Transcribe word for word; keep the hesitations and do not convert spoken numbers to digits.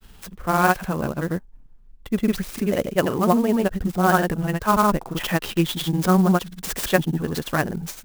surprised, however, to perceive that he had long laid up his mind upon a topic which had occasioned so much discussion with his friends.